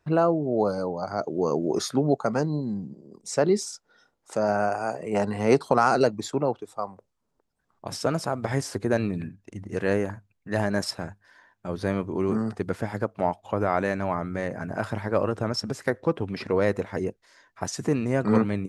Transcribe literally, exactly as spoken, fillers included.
سهلة و... و... و... وأسلوبه كمان سلس، ف يعني هيدخل عقلك بسهولة وتفهمه. اصل انا ساعات بحس كده ان ال- القرايه لها ناسها، او زي ما بيقولوا مم. بتبقى في حاجات معقده عليا نوعا ما. يعني اخر حاجه قريتها مثلا، بس كانت كتب مش روايات الحقيقه، حسيت ان هي اكبر مم. مني.